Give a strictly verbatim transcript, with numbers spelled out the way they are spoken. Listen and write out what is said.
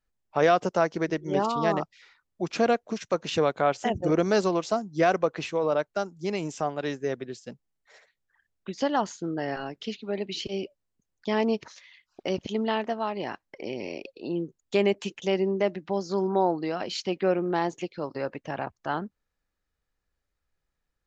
Hayatı takip edebilmek için. Yani Ya uçarak kuş bakışı bakarsın. evet. Görünmez olursan yer bakışı olaraktan yine insanları izleyebilirsin. Güzel aslında ya. Keşke böyle bir şey, yani e, filmlerde var ya, e, in- genetiklerinde bir bozulma oluyor. İşte görünmezlik oluyor bir taraftan.